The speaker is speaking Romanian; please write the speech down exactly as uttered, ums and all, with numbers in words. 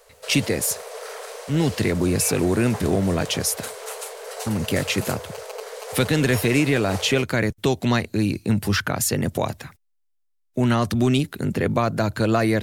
Citez. Nu trebuie să-l urâm pe omul acesta. Am încheiat citatul, făcând referire la cel care tocmai îi împușcase nepoata. Un alt bunic întreba dacă l-a iertat